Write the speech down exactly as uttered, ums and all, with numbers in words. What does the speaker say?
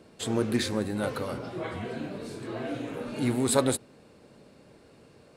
Мы дышим одинаково. И с одной стороны,